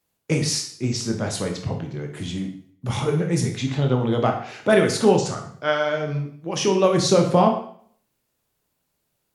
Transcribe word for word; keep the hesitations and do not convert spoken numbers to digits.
It's it's the best way to probably do it because you is it because you kind of don't want to go back. But anyway, scores time. Um, what's your lowest so far?